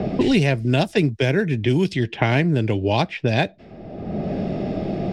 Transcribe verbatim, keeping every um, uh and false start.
Really have nothing better to do with your time than to watch that?